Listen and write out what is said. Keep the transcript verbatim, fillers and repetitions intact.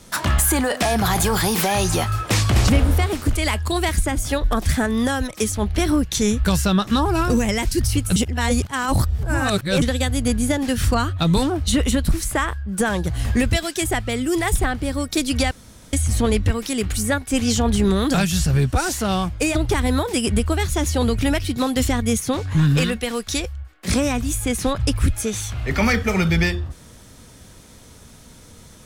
C'est le M Radio Réveil. Je vais vous faire écouter la conversation entre un homme et son perroquet. Quand ça maintenant là ? Ouais, là tout de suite. Je, bah, ah, ah, okay. Et je l'ai regardé des dizaines de fois. Ah bon ? je, je trouve ça dingue. Le perroquet s'appelle Luna, c'est un perroquet du Gabon. Ce sont les perroquets les plus intelligents du monde. Ah, je savais pas ça. Et ont carrément des, des conversations. Donc le maître lui demande de faire des sons mm-hmm. et le perroquet réalise ses sons. Écoutez. Et comment il pleure le bébé ?